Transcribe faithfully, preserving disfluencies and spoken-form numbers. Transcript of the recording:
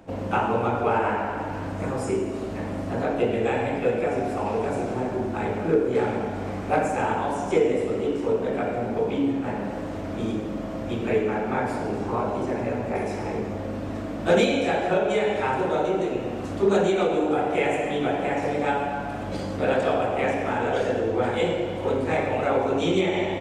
ต่ำลงมากกว่าเก้าสิบนะถ้าเป็นไปได้ให้เกินเก้าสิบสองหรือเก้าสิบห้าขึ้นไปเพื่อพยายามรักษาออกซิเจนในส่วนที่ทนไปกับฮีโมโกลบินอันมีมีปริมาณมากสูงพอที่จะให้ร่างกายใช้ตอนนี้จากเคิร์ฟเนี่ยถามพวกเรานิดหนึ่งทุกวันนี้เราดูบัตรแก๊สมีบัตรแก๊สใช่ไหมครับเวลาเจาะบัตรแก๊สมาแล้วเราจะดูว่าเอ๊ะคนไข้ของเราคนนี้เนี่ย